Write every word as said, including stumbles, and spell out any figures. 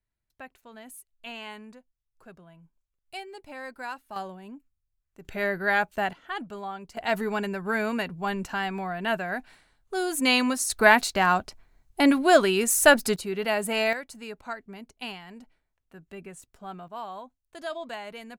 respectfulness, and quibbling. In the paragraph following, the paragraph that had belonged to everyone in the room at one time or another, Lou's name was scratched out, and Willie's substituted as heir to the apartment and, the biggest plum of all, the double bed in the